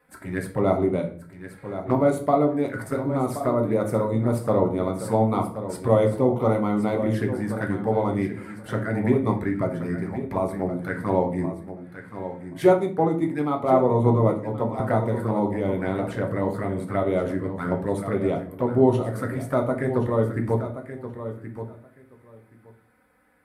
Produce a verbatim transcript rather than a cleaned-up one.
Nespoľahlivé. Nové spaľovne chce u nás stavať viacero investorov, nielen Slovna. Z projektov, ktoré majú najbližšie k získaniu povolení, však ani v jednom prípade nejde o plazmovú technológiu. Žiadny politik nemá právo rozhodovať o tom, aká technológia je najlepšia pre ochranu zdravia a životného prostredia. To bôž, ak sa chystá takéto projekty pod...